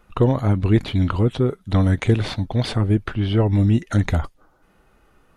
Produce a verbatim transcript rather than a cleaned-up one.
Camp abrite une grotte dans laquelle sont conservées plusieurs momies incas.